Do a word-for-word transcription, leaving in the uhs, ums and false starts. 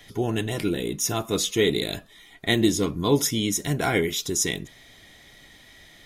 Born in Adelaide, South Australia, and is of Maltese and Irish descent.